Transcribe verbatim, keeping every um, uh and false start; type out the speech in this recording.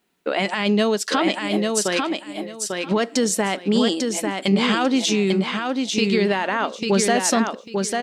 And I know it's coming. I know it's, it's like, coming. And it's like, what does that mean? What does that and, mean? And how did you and how did you figure that out? Was that something? Was that